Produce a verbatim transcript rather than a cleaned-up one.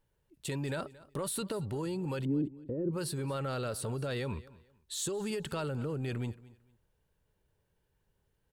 చెందిన ప్రస్తుత బోయింగ్ మరియు ఎయిర్బస్ విమానాల సముదాయం సోవియట్ కాలంలో నిర్మి